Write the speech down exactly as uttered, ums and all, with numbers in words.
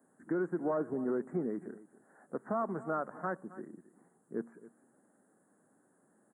as good as it was when you were a teenager. The problem is not heart disease. It's